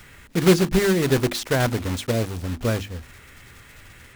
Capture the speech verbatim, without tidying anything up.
It was a period of extravagance rather than pleasure.